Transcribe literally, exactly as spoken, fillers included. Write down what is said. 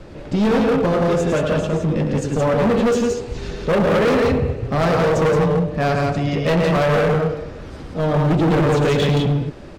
Deal about this by just looking at these four images. Don't worry, I also have the entire um, video demonstration